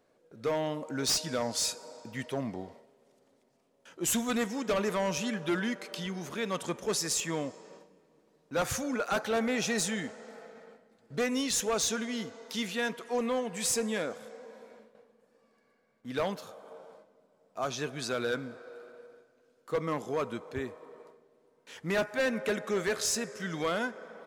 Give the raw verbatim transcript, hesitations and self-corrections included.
dans le silence du tombeau. Souvenez-vous dans l'évangile de Luc qui ouvrait notre procession, la foule acclamait Jésus. Béni soit celui qui vient au nom du Seigneur. Il entre à Jérusalem comme un roi de paix. Mais à peine quelques versets plus loin,